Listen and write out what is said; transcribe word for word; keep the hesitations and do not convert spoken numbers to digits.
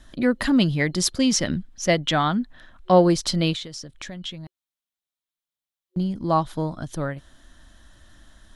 "Your coming here displease him," said John, always tenacious of trenching any lawful authority.